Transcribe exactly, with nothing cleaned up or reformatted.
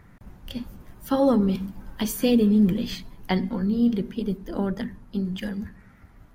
"Follow me," I said in English, and O'Neill repeated the order in German.